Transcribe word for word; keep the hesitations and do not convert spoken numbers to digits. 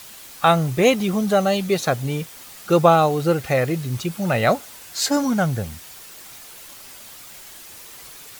आं बे दिहुनजानाय बेसादनि गोबाव जोरथायारि दिन्थिफुंनायाव सोमोनांदों!